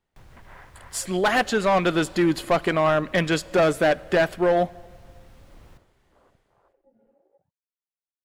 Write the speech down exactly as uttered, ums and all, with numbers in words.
latches onto this dude's fucking arm and just does that death roll.